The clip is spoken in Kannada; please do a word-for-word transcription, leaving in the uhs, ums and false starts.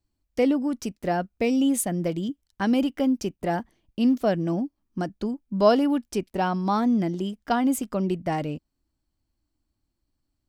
ತೆಲುಗು ಚಿತ್ರ ಪೆಳ್ಲಿ ಸಂದಡಿ, ಅಮೆರಿಕನ್ ಚಿತ್ರ ಇನ್ಫರ್ನೋ ಮತ್ತು ಬಾಲಿವುಡ್ ಚಿತ್ರ ಮಾನ್ ನಲ್ಲಿ ಕಾಣಿಸಿಕೊಂಡಿದ್ದಾರೆ.